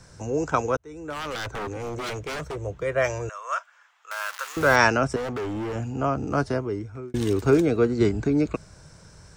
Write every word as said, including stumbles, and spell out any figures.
Muốn không có tiếng đó là thường An Giang kéo thêm một cái răng nữa là tính ra nó sẽ bị nó nó sẽ bị hư nhiều thứ nha cô chú chị. Thứ nhất là